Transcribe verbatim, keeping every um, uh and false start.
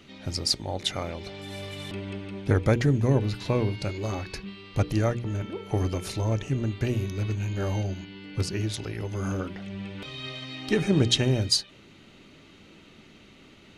as a small child. Their bedroom door was closed and locked, but the argument over the flawed human being living in their home was easily overheard. Give him a chance.